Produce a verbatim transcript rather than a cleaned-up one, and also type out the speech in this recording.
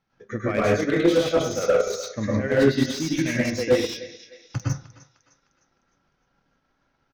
It provides regular shuttle service from Heritage Sea Train Station.